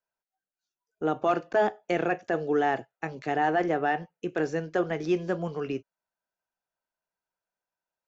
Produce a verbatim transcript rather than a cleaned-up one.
La porta és rectangular, encarada a llevant i presenta una llinda monolítica.